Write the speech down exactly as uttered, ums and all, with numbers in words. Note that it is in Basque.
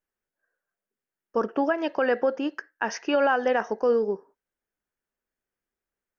Portugaineko lepotik Askiola aldera joko dugu.